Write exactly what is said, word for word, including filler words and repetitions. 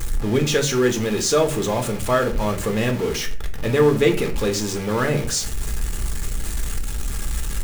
The Winchester Regiment itself was often fired upon from ambush, and there were vacant places in the ranks.